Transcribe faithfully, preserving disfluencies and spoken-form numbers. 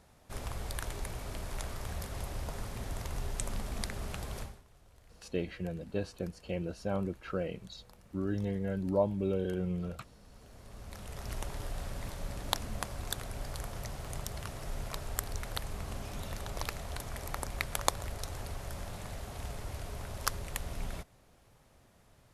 Station in the distance came the sound of trains, ringing and rumbling.